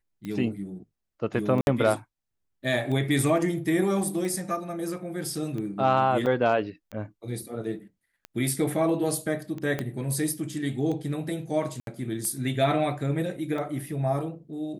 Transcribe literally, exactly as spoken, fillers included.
E Sim, o, e o, tô e tentando o, epi- lembrar. é, o episódio inteiro é os dois sentados na mesa conversando. Ah, E ele verdade. É. contando a história dele. Por isso que eu falo do aspecto técnico. Eu não sei se tu te ligou que não tem corte naquilo. Eles ligaram a câmera e, gra- e filmaram o,